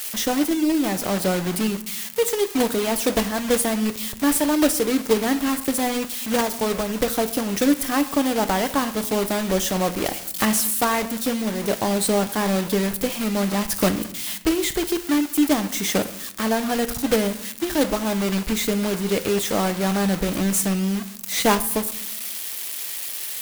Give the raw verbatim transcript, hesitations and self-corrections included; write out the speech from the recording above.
شاهد نوعی از آزار بودید، میتونید موقعیت رو به هم بزنید، مثلا با صدای بلند حرف بزنید یا از قربانی بخواید که اونجا رو ترک کنه و برای قهوه خوردن با شما بیاد. از فردی که مورد آزار قرار گرفته حمایت کنید. بهش بگید من دیدم چی شد. الان حالت خوبه؟ میخواید با هم بریم پیش مدیر اچ آر یا منابع انسانی؟ شفاف